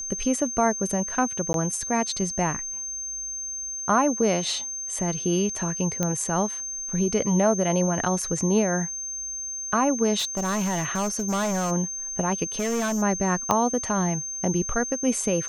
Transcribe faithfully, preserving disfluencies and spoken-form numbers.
The piece of bark was uncomfortable and scratched his back. "I wish," said he, talking to himself, for he didn't know that anyone else was near, "I wished that I had a house of my own, that I could carry on my back all the time and be perfectly safe